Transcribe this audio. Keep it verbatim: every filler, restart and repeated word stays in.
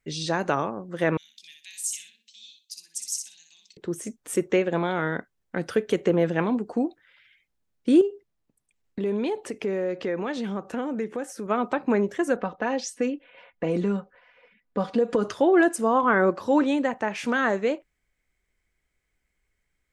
j'adore vraiment. Qui me passionne. Puis tu m'as dit aussi par la bande que aussi, c'était vraiment un, un truc que tu aimais vraiment beaucoup. Puis le mythe que, que moi j'entends des fois souvent en tant que monitrice de portage, c'est ben là, porte-le pas trop, là, tu vas avoir un gros lien d'attachement avec.